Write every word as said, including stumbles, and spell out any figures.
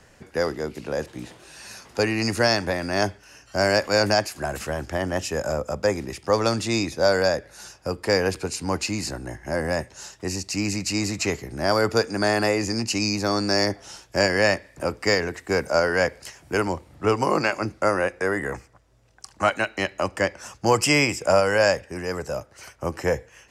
There we go, get the last piece. Put it in your frying pan now. All right, well, that's not a frying pan. That's a, a, a bacon dish. Provolone cheese. All right. Okay, let's put some more cheese on there. All right. This is cheesy, cheesy chicken. Now we're putting the mayonnaise and the cheese on there. All right. Okay, looks good. All right. A little more. A little more on that one. All right, there we go. Right, now, yeah, okay. More cheese. All right. Who'd ever thought? Okay.